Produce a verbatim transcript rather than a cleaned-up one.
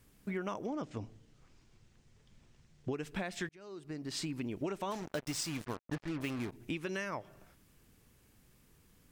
you're not one of them? What if Pastor Joe's been deceiving you? What if I'm a deceiver, deceiving you, even now?